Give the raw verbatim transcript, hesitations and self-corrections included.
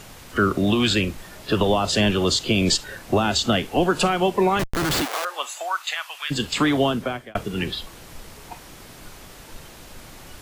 after losing to the Los Angeles Kings last night. Overtime open line, courtesy Carlin Ford. Tampa wins at three one. Back after the news.